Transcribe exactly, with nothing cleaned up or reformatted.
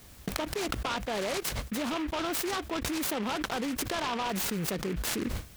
कतेक पातर अछि जे हम पड़ोसिया कोठली सभक अरुचिकर आवाज सुनि सकैत छी।